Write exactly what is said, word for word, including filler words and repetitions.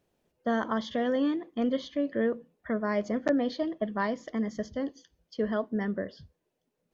The Australian Industry Group provides information, advice and assistance to help members.